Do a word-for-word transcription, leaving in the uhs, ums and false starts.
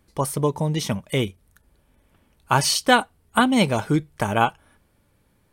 Possible Condition A 明日雨が降ったら